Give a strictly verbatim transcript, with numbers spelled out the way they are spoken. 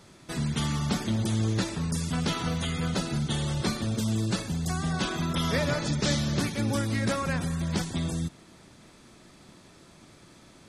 Hey, don't you think we can work it on out?